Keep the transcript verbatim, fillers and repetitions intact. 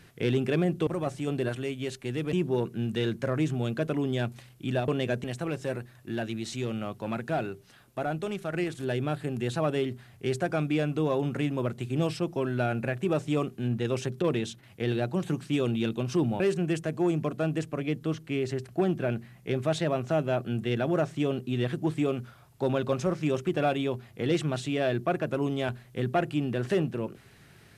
el incremento de aprobación de las leyes que debe del terrorismo en Cataluña y la negativa en establecer la división comarcal. Para Antoni Farrés, la imagen de Sabadell está cambiando a un ritmo vertiginoso con la reactivación de dos sectores, la construcción y el consumo. Farrés destacó importantes proyectos que se encuentran en fase avanzada de elaboración y de ejecución, como el consorcio hospitalario, el Eix Macià, el Parc Catalunya, el Pàrquing del Centro.